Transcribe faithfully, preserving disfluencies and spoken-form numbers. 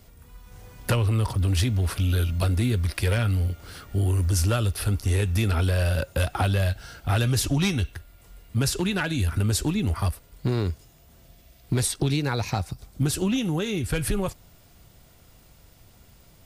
تو نقعدوا نجيبوا في البنديه بالكيران وبزلالة فهمتني هادين على على على مسؤولينك، مسؤولين عليه، احنا مسؤولين وحافظ. امم مسؤولين على حافظ، مسؤولين وي في ألفين